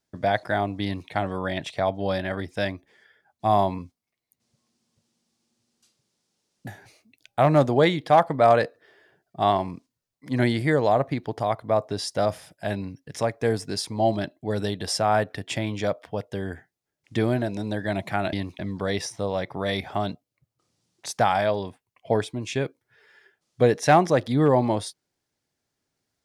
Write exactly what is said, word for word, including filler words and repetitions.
background being kind of a ranch cowboy and everything. Um, I don't know, the way you talk about it, um, you know, you hear a lot of people talk about this stuff, and it's like there's this moment where they decide to change up what they're doing, and then they're going to kind of embrace the like Ray Hunt style of horsemanship. But it sounds like you were almost